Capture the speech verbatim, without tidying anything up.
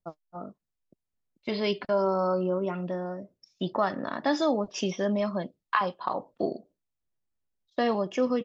呃，就是一个有氧的习惯啦。但是我其实没有很爱跑步，所以我就会